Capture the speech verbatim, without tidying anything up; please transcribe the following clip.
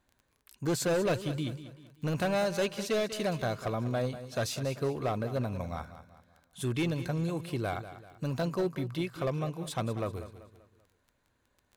गोसोआव लाखि दि नोंथाङा जायखिजाया थिरांथा खालामनाय जासिनायखौ लानो गोनां नङा, जुदि नोंथांनि उखिला नोंथांखौ बिब्दि खालामनांगौ सानोब्लाबो।